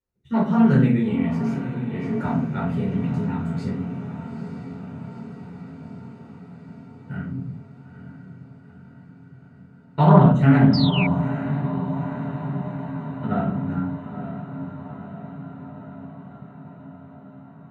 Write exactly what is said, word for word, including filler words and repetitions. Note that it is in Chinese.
胖胖的那个演员是谁？也是港港片里面经常出现的。嗯。哦，天哪！